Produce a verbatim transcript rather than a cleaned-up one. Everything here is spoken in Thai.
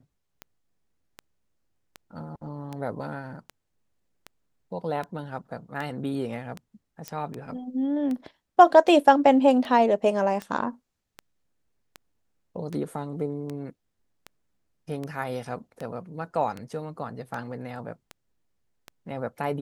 เออแบบว่าพวกแรปมั้งครับแบบ อาร์ แอนด์ บี อนด์บีอย่างเงี้ยครับถ้าชอบอยู่คอืรับมปกติฟังเป็นเพลงไทยหรือเพลงอะไรคะปกติฟังเป็นเพลงไทยครับแต่แบบเมื่อก่อนช่วงเมื่อก่อนจะฟังเป็นแนวแบบแนวแบบใต้ดิน